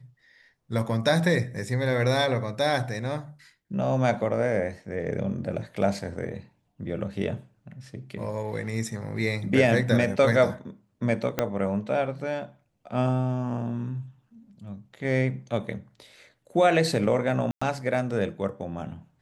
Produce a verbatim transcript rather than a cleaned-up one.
¿Lo contaste? Decime la verdad, lo contaste, ¿no? No me acordé de, de un- de las clases de biología, así que Oh, buenísimo, bien, bien, perfecta la me toca, respuesta. me toca preguntarte. am, ok, ok. ¿Cuál es el órgano más grande del cuerpo humano?